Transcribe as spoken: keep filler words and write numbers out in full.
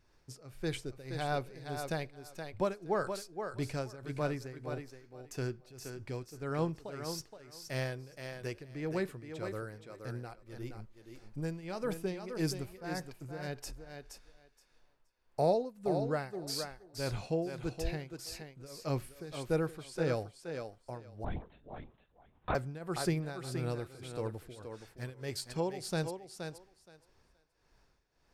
of fish that they fish have that they in this have tank, this tank, but it works, but it works because everybody's, because everybody's able, able to just to go to their own place, their own place and, and they can be away from each other and, and, and not get and eaten. Not get eaten. And then the other and thing the other is, thing the is the fact that, that all of the, all racks, of the racks that hold that the, hold tanks the tanks of fish of that are for sale, for sale are white. white. I've never I've seen never that seen in another fish store before, store before, and it makes total, it makes sense. total sense.